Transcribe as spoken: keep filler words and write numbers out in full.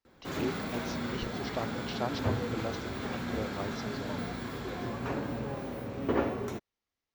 Die gelten als nicht so stark mit Schadstoffen belastet wie andere Reissorten.